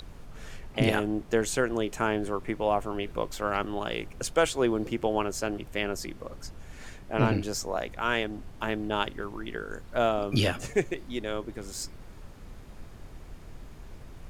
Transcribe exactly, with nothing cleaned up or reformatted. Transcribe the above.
And yeah. there's certainly times where people offer me books where I'm like, especially when people want to send me fantasy books. And mm-hmm. I'm just like, I am I am not your reader. Um, yeah. you know, because